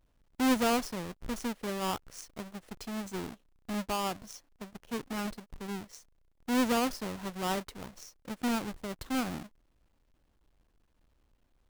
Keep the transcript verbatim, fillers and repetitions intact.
He was also Pussy for Locks of the Fatizzi and Bobs of the Cape Mounted Police. He was also have lied to us, if not with their tongue,